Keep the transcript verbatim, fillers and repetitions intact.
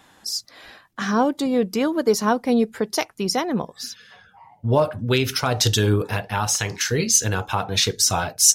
How do you deal with this? How can you protect these animals? What we've tried to do at our sanctuaries and our partnership sites